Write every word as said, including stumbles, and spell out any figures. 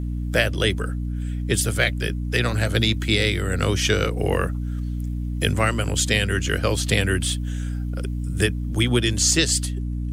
bad labor. It's the fact that they don't have an E P A or an OSHA or environmental standards or health standards uh, that we would insist